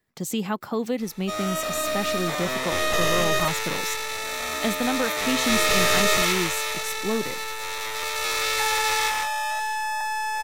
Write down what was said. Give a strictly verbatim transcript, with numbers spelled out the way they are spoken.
to see how COVID has made things especially difficult for rural hospitals, as the number of patients in I C Us exploded.